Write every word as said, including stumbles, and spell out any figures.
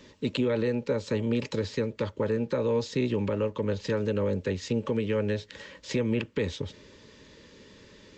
equivalente a seis mil trescientas cuarenta dosis y un valor comercial de noventa y cinco millones cien mil pesos.